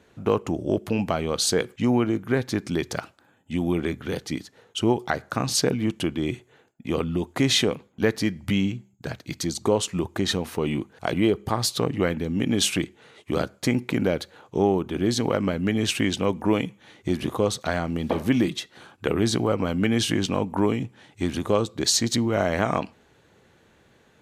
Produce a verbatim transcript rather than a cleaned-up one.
door to open by yourself, you will regret it later. You will regret it. So I counsel you today, your location, let it be that it is God's location for you. Are you a pastor? You are in the ministry. You are thinking that, oh, the reason why my ministry is not growing is because I am in the village. The reason why my ministry is not growing is because the city where I am